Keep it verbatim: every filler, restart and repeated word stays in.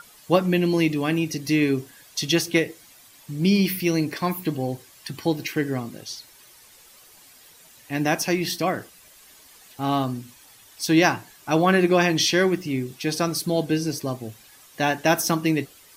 What minimally do I need to do to just get me feeling comfortable to pull the trigger on this? And that's how you start. Um, so yeah, I wanted to go ahead and share with you just on the small business level that that's something that